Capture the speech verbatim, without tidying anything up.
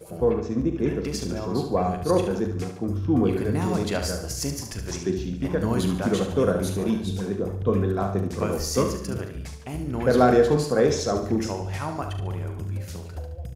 Performance indicator potrebbe essere quattro, per esempio il consumo di energia specifica, quindi il kilowattora riferiti per esempio a tonnellate di prodotto. Per l'aria compressa un consumo